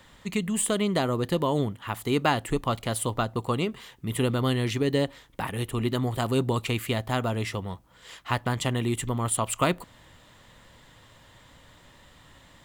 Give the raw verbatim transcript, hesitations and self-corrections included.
که دوست دارین در رابطه با اون هفته بعد توی پادکست صحبت بکنیم میتونه به ما انرژی بده برای تولید محتوای با کیفیت تر برای شما. حتما کانال یوتیوب ما رو سابسکرایب